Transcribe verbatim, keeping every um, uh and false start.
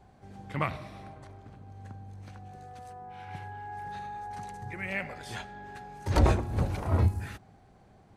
Come on. Give me a hand with this. Yeah.